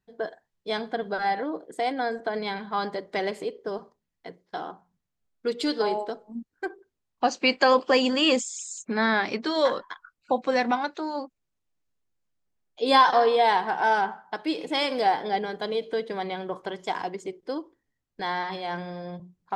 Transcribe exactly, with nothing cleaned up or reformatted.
yang terbaru saya nonton yang Haunted Palace itu. Itu lucu loh itu. Hospital Playlist. Nah, itu populer banget tuh. Iya, oh iya, uh, tapi saya nggak nggak nonton itu, cuman yang Dokter Cha abis itu. Nah, yang